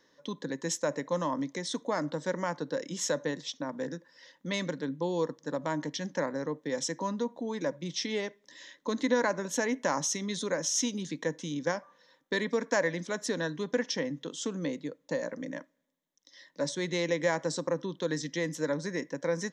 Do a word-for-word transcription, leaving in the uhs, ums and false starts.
tutte le testate economiche su quanto affermato da Isabel Schnabel, membro del board della Banca Centrale Europea, secondo cui la B C E continuerà ad alzare i tassi in misura significativa per riportare l'inflazione al due per cento sul medio termine. La sua idea è legata soprattutto alle esigenze della cosiddetta transizione